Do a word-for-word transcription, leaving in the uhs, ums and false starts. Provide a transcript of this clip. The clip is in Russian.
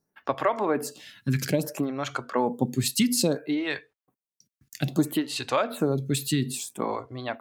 Попробовать — это как раз-таки немножко про попуститься и отпустить ситуацию, отпустить, что меня